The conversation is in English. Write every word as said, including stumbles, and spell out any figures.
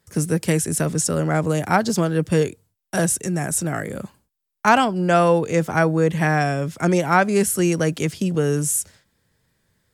because the case itself is still unraveling. I just wanted to put us in that scenario. I don't know if I would have, I mean, obviously, like if he was